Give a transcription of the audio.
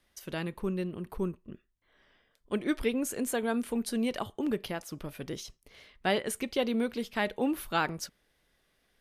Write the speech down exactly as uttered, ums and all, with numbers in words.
für deine Kundinnen und Kunden. Und übrigens, Instagram funktioniert auch umgekehrt super für dich, weil es gibt ja die Möglichkeit, Umfragen zu